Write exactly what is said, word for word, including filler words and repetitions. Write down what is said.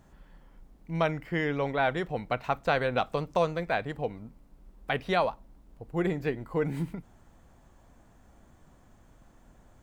มันคือโรงแรมที่ผมประทับใจเป็นอันดับต้นๆตั้งแต่ที่ผมไปเที่ยวอ่ะผมพูดจริงๆคุณ